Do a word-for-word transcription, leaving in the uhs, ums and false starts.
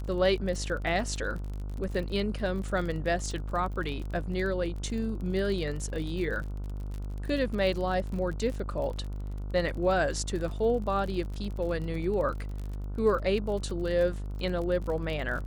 the late Mister Astor, with an income from invested property of nearly two million dollars a year, could have made life more difficult than it was to the whole body of people in New York who are able to live in a liberal manner.